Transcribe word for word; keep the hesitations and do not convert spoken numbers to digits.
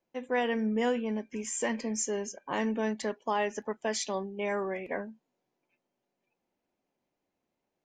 I've read a million of these sentences. I'm going to apply as a professional narrator.